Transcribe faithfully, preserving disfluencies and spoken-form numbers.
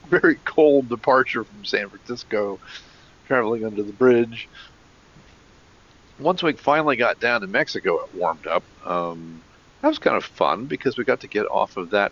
very cold departure from San Francisco, traveling under the bridge. Once we finally got down to Mexico, it warmed up. Um, that was kind of fun because we got to get off of that